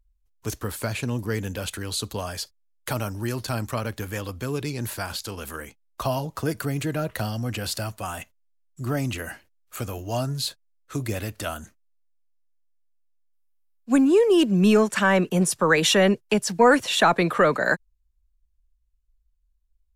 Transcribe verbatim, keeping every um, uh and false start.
With professional-grade industrial supplies, count on real-time product availability and fast delivery. Call, click Grainger dot com, or just stop by. Grainger, for the ones who get it done. When you need mealtime inspiration, it's worth shopping Kroger.